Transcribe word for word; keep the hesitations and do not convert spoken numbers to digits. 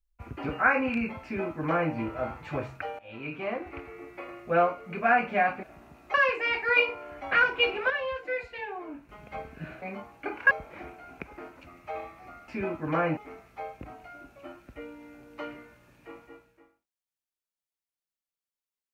Do I need to remind you of choice A again? Well, goodbye, Kathy. Bye, Zachary. I'll give you my answer soon. Goodbye. To remind you.